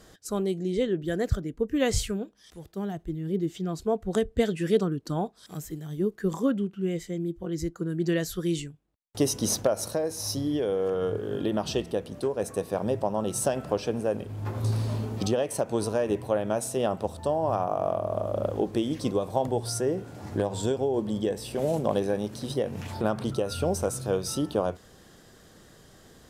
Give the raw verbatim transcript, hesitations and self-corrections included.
sans négliger le bien-être des populations. Pourtant, la pénurie de financement pourrait perdurer dans le temps, un scénario que redoute le F M I pour les économies de la sous-région. Qu'est-ce qui se passerait si euh, les marchés de capitaux restaient fermés pendant les cinq prochaines années ? Je dirais que ça poserait des problèmes assez importants à, aux pays qui doivent rembourser leurs euro-obligations dans les années qui viennent. L'implication, ça serait aussi qu'il y aurait